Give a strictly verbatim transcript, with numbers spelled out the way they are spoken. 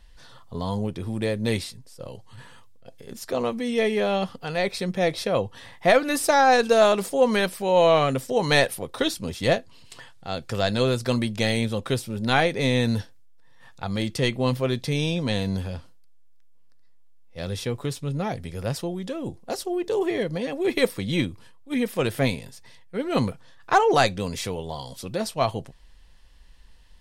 along with the Who Dat Nation. So it's gonna be a uh, an action-packed show. Haven't decided uh, the format for uh, the format for Christmas yet, because uh, I know there's gonna be games on Christmas night, and I may take one for the team and uh, have the show Christmas night, because that's what we do. That's what we do here, man. We're here for you. We're here for the fans. Remember, I don't like doing the show alone, so that's why I hope.